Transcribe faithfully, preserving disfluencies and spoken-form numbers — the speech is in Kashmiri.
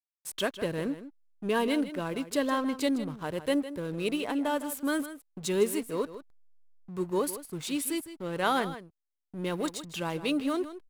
انسٹرکٹرن میانین گاڑِ چلاونٕچن مہارتن تعمیری اندازس منٛز جٲیزٕ ہیوٚت، بہٕ گوس خوشی سۭتۍ حٲران۔ مےٚ وُچھ ڈرایونگ ہُنٛد